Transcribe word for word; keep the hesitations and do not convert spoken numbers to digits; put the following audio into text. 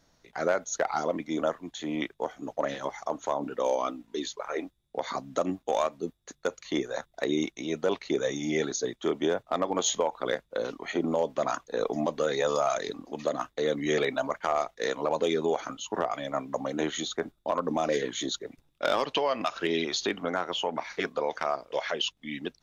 cadaadiska caalamiga runtii wuxuu noqonayaa wax unfounded oo aan base lahayn waxa dan oo aad dadkeeda ay iyo dalkeeda ay yeelaysaa Ethiopia anaguna sidoo kale wixii noo dana ummadda iyada wadana ayaan yeelaynaa marka labada iyadu waxaan isku raacnay inaan dhamayno heshiiskan waana dhamaanaya heshiiskan horta waan akhriyay statement-ka ka soo baxay dalka waxa isku yimid